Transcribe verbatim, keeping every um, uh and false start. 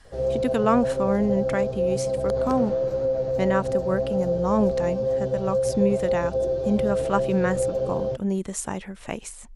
She took a long thorn and tried to use it for a comb, and after working a long time had the lock smoothed out into a fluffy mass of gold on either side her face.